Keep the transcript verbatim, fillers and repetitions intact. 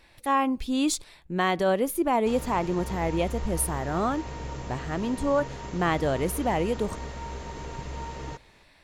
قرن پیش مدارسی برای تعلیم و تربیت پسران و همینطور مدارسی برای دختران